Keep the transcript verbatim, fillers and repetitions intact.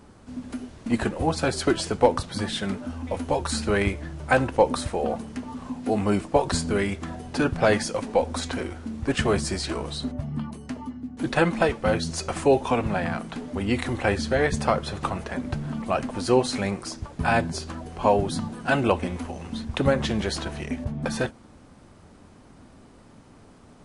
You can also switch the box position of box three and box four, or move box three to the place of box two. The choice is yours. The template boasts a four column layout where you can place various types of content like resource links, ads, polls and login forms, to mention just a few.